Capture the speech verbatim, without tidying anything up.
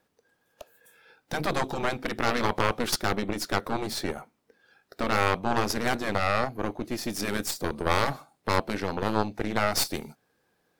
Tento dokument pripravila Pápežská biblická komisia, ktorá bola zriadená v roku tisícdeväťstodva pápežom Levom trinásty.